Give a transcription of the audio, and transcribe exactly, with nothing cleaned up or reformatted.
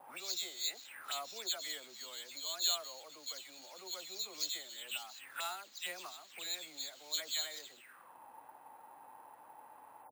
ဒီလိုရှိရင်အာဖိုးတက်ပေးရလို့ပြောတယ်ဒီကောင်ကကြတော့ auto vacuum ပေါ့ auto vacuum ဆိုလို့ရှိရင်လည်းဒါကားထဲမှာဖိုးတဲ့ဒီနဲ့အကုန်လိုက်ချလိုက်တဲ့အချိန်